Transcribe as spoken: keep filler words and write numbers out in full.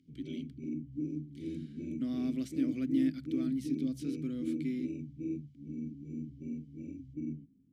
být líp. No a vlastně ohledně aktuální situace zbrojovky,